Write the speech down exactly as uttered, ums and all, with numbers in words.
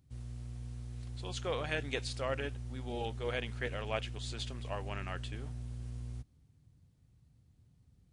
So let's go ahead and get started. We will go ahead and create our logical systems R one and R two.